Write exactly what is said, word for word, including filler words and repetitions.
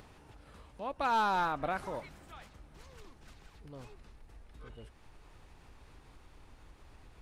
Opa, brajo. No.